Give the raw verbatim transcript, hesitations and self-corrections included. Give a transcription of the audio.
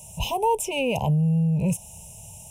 화나지 않